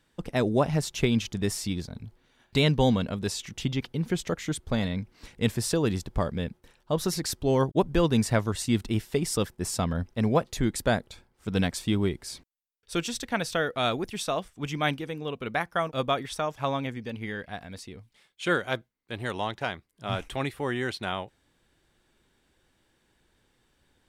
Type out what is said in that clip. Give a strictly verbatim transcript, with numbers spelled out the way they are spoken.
Look at what has changed this season. Dan Bowman of the Strategic Infrastructures Planning and Facilities Department helps us explore what buildings have received a facelift this summer and what to expect for the next few weeks. So just to kind of start uh, with yourself, would you mind giving a little bit of background about yourself? How long have you been here at M S U? Sure. I've been here a long time, uh, twenty-four years now.